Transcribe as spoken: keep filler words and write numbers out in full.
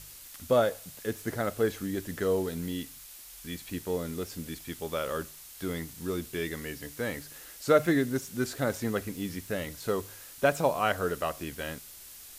but it's the kind of place where you get to go and meet these people and listen to these people that are doing really big, amazing things. So I figured this this kind of seemed like an easy thing. So that's how I heard about the event.